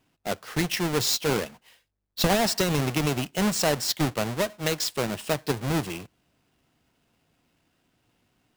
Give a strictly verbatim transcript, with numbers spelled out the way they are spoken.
A creature was stirring. So I asked Damien to give me the inside scoop on what makes for an effective movie